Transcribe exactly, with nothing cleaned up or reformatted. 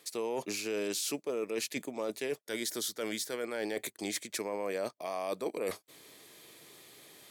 to, že super reštiku máte, takisto sú tam vystavené aj nejaké knižky, čo mám aj ja. A dobre.